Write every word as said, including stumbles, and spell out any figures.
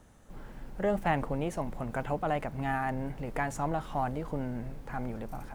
เรื่องแฟนคุณนี่ส่งผลกระทบอะไรกับงานหรือการซ้อมละครที่คุณทำอยู่หรือเปล่าครับ